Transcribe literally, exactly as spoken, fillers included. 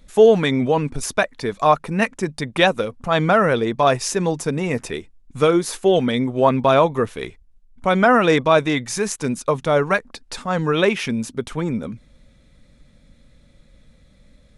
forming one perspective are connected together primarily by simultaneity, those forming one biography, primarily by the existence of direct time relations between them.